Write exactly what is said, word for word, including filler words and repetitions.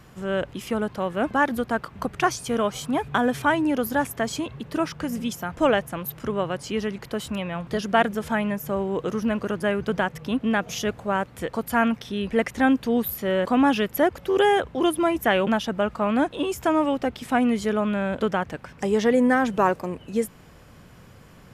i fioletowy. Bardzo tak kopczaście rośnie, ale fajnie rozrasta się i troszkę zwisa. Polecam spróbować, jeżeli ktoś nie miał. Też bardzo fajne są różnego rodzaju dodatki, na przykład kocanki, plektrantusy, komarzyce, które urozmaicają nasze balkony i stanowią taki fajny zielony dodatek. A jeżeli nasz balkon jest